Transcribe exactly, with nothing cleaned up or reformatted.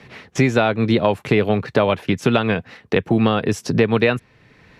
Sie sagen, die Aufklärung dauert viel zu lange. Der Puma ist der modernste